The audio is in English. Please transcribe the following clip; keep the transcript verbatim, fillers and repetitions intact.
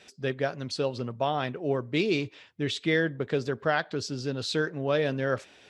they've gotten themselves in a bind, or B, they're scared because their practice is in a certain way and they're